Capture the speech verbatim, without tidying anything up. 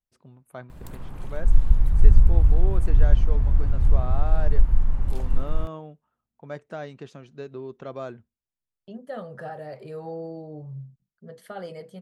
como faz muito tempo que a gente conversa, você se formou, você já achou alguma coisa na sua área ou não? Como é que tá aí em questão de- do trabalho? Então, cara, eu, como eu te falei, né? Tinha